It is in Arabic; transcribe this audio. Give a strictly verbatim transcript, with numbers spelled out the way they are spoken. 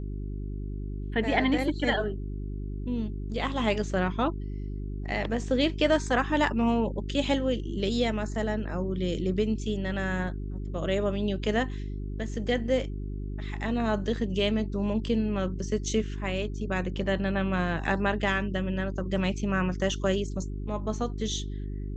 فدي انا فده نفسي في كده الحلو. قوي. امم دي احلى حاجة الصراحة. آه، بس غير كده الصراحة لا، ما هو اوكي حلو ليا مثلا او ل- لبنتي ان انا هتبقى قريبة مني وكده، بس بجد ح- انا هتضغط جامد وممكن ما اتبسطش في حياتي بعد كده، ان انا ما ما ارجع اندم ان انا طب جامعتي ما عملتهاش كويس، ما ما اتبسطتش.